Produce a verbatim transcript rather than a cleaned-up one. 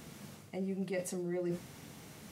and you can get some really